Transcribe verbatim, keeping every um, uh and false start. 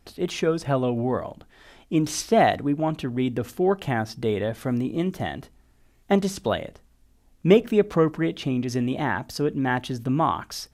it shows hello world. Instead, we want to read the forecast data from the intent and display it. Make the appropriate changes in the app so it matches the mocks,